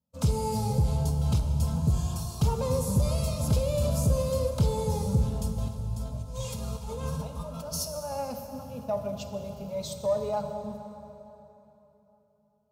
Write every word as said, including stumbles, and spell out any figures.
A importância ela é fundamental para a gente poder entender a história e a